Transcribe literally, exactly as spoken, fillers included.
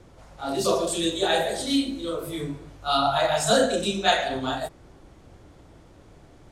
uh, this opportunity. I've actually, you know, if you, uh, I, I started thinking back, you know, my